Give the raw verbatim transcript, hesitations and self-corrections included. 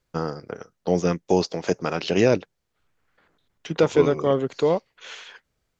un- dans un poste en fait managérial. Tout à Donc, fait d'accord euh, avec toi.